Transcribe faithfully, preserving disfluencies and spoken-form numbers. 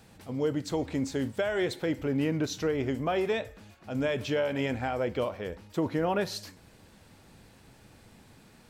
and we'll be talking to various people in the industry who've made it and their journey and how they got here. Talking honest,